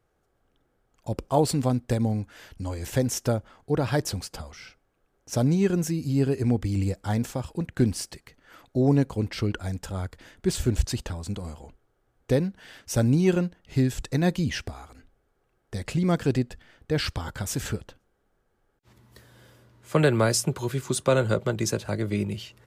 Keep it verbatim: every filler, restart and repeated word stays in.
Ob Außenwanddämmung, neue Fenster oder Heizungstausch. Sanieren Sie Ihre Immobilie einfach und günstig, ohne Grundschuldeintrag bis fünfzigtausend Euro. Denn Sanieren hilft Energiesparen. Der Klimakredit der Sparkasse Fürth. Von den meisten Profifußballern hört man dieser Tage wenig.